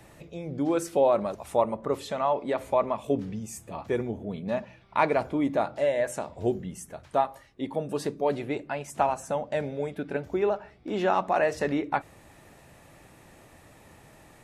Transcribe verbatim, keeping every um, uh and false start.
em duas formas, a forma profissional e a forma robista, termo ruim, né? A gratuita é essa robista, tá? E como você pode ver, a instalação é muito tranquila e já aparece ali a